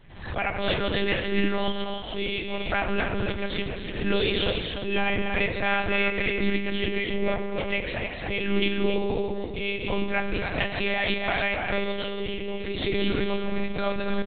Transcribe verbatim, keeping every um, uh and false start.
para poderlo deberlo y montar la lo hizo la empresa de telecomunicaciones Conexa el mismo y comprar la cantidad y para el